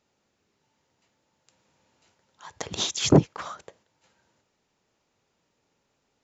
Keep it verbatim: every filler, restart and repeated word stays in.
отличный кот